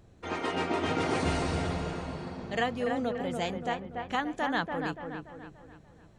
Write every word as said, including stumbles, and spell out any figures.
Radio uno presenta Canta Napoli.